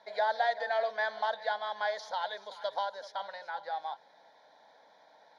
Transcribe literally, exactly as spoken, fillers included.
या अल्लाह दे नालों मैं मर जावां, मैं इस साले मुस्तफा दे सामने ना जावां।